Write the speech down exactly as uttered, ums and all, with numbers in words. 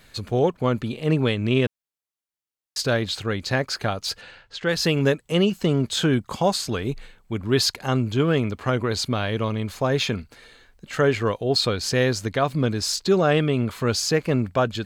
support won't be anywhere near Stage three tax cuts, stressing that anything too costly would risk undoing the progress made on inflation. The Treasurer also says the government is still aiming for a second budget